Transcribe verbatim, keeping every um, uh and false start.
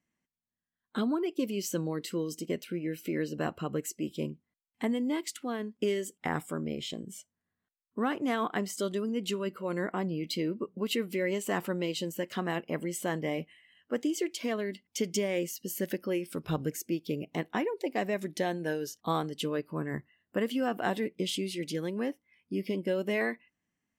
I want to give you some more tools to get through your fears about public speaking. And the next one is affirmations. Right now, I'm still doing the Joy Corner on YouTube, which are various affirmations that come out every Sunday. But these are tailored today specifically for public speaking. And I don't think I've ever done those on the Joy Corner. But if you have other issues you're dealing with, you can go there.